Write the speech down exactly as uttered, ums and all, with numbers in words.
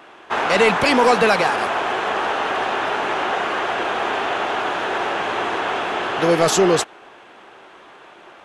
Ed è il primo gol della gara. Doveva solo